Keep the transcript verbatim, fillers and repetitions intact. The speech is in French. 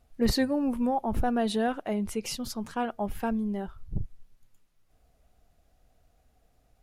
Le second mouvement en fa majeur a une section centrale en fa mineur.